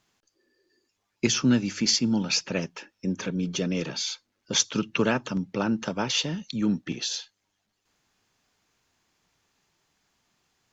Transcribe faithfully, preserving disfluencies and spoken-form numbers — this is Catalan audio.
És un edifici molt estret, entre mitjaneres, estructurat en planta baixa i un pis.